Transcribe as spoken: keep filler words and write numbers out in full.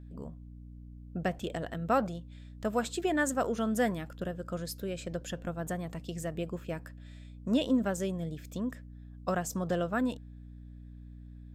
Betty L. Embody to właściwie nazwa urządzenia, które wykorzystuje się do przeprowadzania takich zabiegów jak nieinwazyjny lifting oraz modelowanie